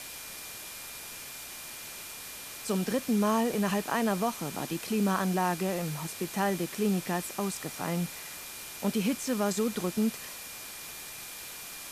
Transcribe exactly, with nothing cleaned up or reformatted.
Zum dritten Mal innerhalb einer Woche war die Klimaanlage im Hospital de Clínicas ausgefallen und die Hitze war so drückend,